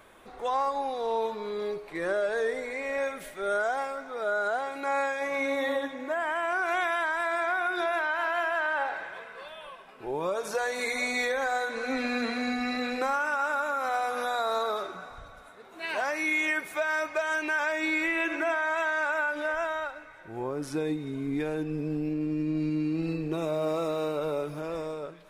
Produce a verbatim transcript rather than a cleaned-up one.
قوم كيف بنيناها وزيناها كيف بنيناها وزيناها